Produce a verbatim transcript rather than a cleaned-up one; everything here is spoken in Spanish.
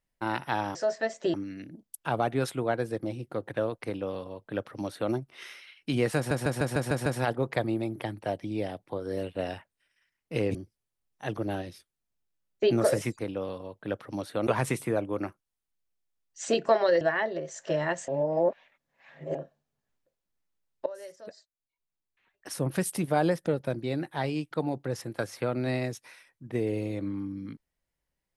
a, a, Esos festivos. mm, a varios lugares de México, creo que lo, que lo promocionan. Y eso, eso, eso, eso, eso- eso es algo que a mí me encantaría poder eh, eh, alguna vez. Sí, No co- sé si te lo, que lo promociono. ¿Tú has asistido a alguno? sí, como de vales que hacen. O, o de esos. Son festivales, pero también hay como presentaciones de, mm,